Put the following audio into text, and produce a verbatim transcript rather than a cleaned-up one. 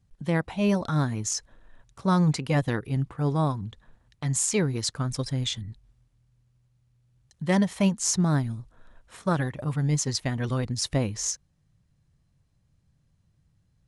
Their pale eyes clung together in prolonged and serious consultation. Then a faint smile fluttered over Missus van der Luyden's face.